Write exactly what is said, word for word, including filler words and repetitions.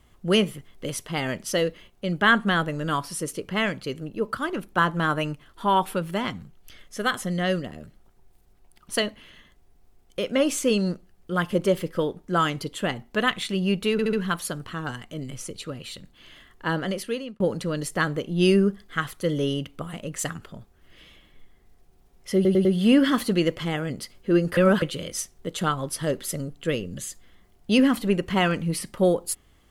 with this parent. So in bad-mouthing the narcissistic parent to them, you're kind of bad-mouthing half of them. So that's a no-no. So it may seem like a difficult line to tread, but actually you do have some power in this situation. Um, and it's really important to understand that you have to lead by example. So you have to be the parent who encourages the child's hopes and dreams. You have to be the parent who supports